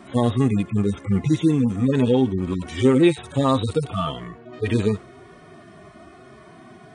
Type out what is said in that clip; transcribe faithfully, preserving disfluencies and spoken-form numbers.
fastened each in this competing manifold and luxurious cars at a time. It is a